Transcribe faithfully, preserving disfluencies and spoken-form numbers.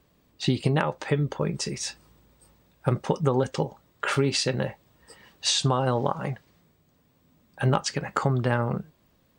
So you can now pinpoint it and put the little crease in a smile line, and that's going to come down